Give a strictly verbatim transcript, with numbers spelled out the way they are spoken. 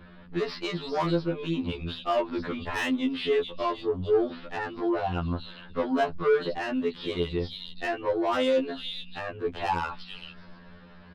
This is one of the meanings of the companionship of the wolf and the lamb, the leopard and the kid, and the lion and the calf.